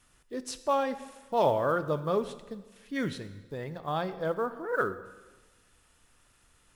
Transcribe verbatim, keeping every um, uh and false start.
It's by far the most confusing thing I ever heard.